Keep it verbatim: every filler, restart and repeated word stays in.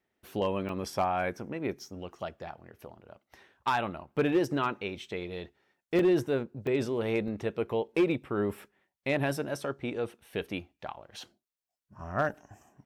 flowing on the sides. So maybe it looks like that when you're filling it up. I don't know, but it is not age dated. It is the Basil Hayden typical eighty proof and has an S R P of fifty dollars. All right,